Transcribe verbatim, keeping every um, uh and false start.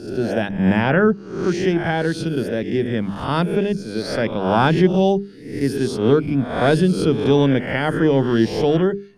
Does that matter for Shea Patterson? Does that give him confidence? Is it psychological? Is this lurking presence of Dylan McCaffrey over his shoulder